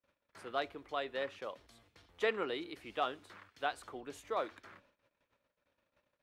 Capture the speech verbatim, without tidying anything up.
so they can play their shots. Generally, if you don't, that's called a stroke.